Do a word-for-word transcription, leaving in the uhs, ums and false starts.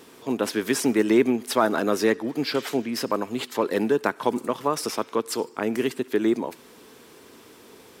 Und dass wir wissen, wir leben zwar in einer sehr guten Schöpfung, die ist aber noch nicht vollendet, da kommt noch was, das hat Gott so eingerichtet, wir leben auf